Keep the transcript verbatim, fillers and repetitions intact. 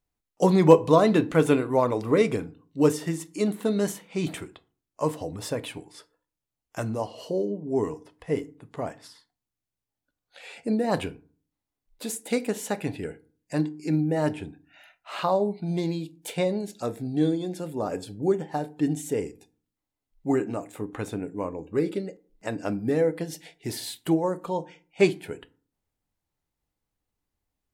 Only what blinded President Ronald Reagan was his infamous hatred of homosexuals, and the whole world paid the price. Imagine, just take a second here and imagine how many tens of millions of lives would have been saved were it not for President Ronald Reagan and America's historical hatred